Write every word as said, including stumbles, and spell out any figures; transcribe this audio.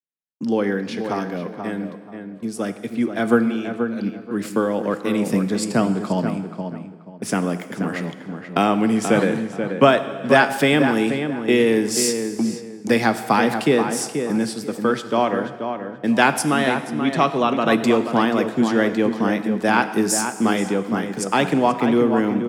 lawyer in Chicago, Chicago. And, and he's like, if you like, ever need a referral or anything, just tell him to call me. It sounded like a commercial, like a commercial. Um, when he said, um, it. He said it. But, but that family, that family is, is, they have five, they have kids, five kids, and this was the first daughter. First daughter. And that's my, and that's my we talk a lot about ideal client, like who's your ideal client, and that is my ideal client. Because I can walk into a room